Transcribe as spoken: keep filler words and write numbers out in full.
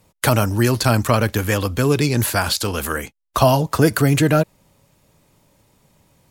Count on real-time product availability and fast delivery. Call, click Grainger dot com.